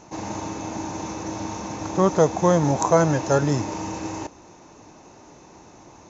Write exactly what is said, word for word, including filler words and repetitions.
кто такой мухаммед али